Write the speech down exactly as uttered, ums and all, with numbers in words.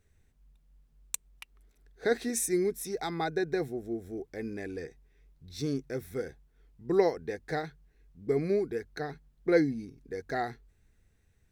Xexi si ŋuti amadede vovovo ene le, dzĩ eve, blɔ ɖeka, gbemu ɖeka kple ɣi ɖeka.